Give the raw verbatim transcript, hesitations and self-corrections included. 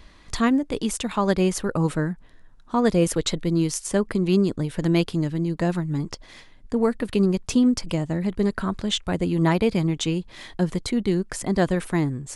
Time that the Easter holidays were over, holidays which had been used so conveniently for the making of a new government, the work of getting a team together had been accomplished by the united energy of the two dukes and other friends.